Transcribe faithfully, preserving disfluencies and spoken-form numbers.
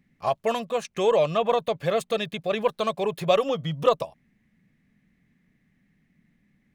ଆପଣଙ୍କ ଷ୍ଟୋର୍ ଅନବରତ ଫେରସ୍ତ ନୀତି ପରିବର୍ତ୍ତନ କରୁଥିବାରୁ ମୁଁ ବିବ୍ରତ।